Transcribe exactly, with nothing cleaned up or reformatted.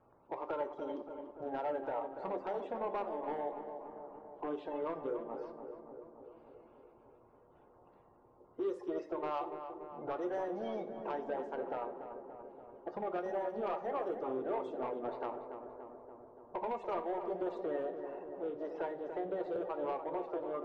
お働きになられたその最初の場面をご一緒に読んでおります。イエス・キリストがガリラヤに滞在された。そのガリラヤにはヘロデという領主がおりました。この人は暴君でして、実際に洗礼者ヨハネはこの人による